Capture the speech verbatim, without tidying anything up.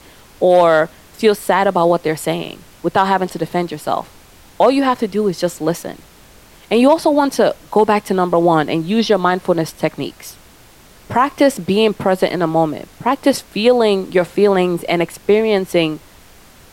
or feel sad about what they're saying without having to defend yourself. All you have to do is just listen. And you also want to go back to number one and use your mindfulness techniques. Practice being present in a moment. Practice feeling your feelings and experiencing